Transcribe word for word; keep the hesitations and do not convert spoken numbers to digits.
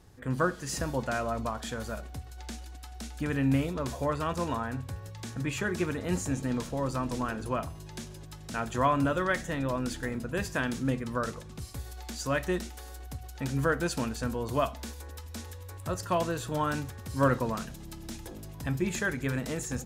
Convert to symbol dialog box shows up. Give it a name of horizontal line, and be sure to give it an instance name of horizontal line as well. Now draw another rectangle on the screen, but this time make it vertical. Select it, and convert this one to symbol as well. Let's call this one vertical line. And be sure to give it an instance